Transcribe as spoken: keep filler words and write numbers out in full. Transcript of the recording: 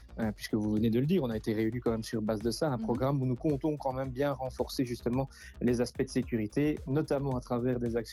euh, puisque vous venez de le dire, on a été réélu quand même sur base de ça, un mmh. programme où nous comptons quand même bien renforcer justement les aspects de sécurité, notamment à travers des actions